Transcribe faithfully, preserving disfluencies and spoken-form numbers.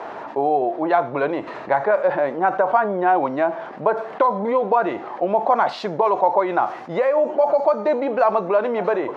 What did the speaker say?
o o ya gble ni gake nyatefa nya wonya be togbiwo gbode o mo kona shigbolo kokko yina ye o kokko de bibla me gble ni mi be de